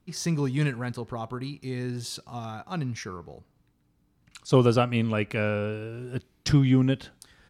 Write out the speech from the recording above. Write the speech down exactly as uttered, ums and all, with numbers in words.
single unit rental property is uh, uninsurable. So does that mean like a, a two unit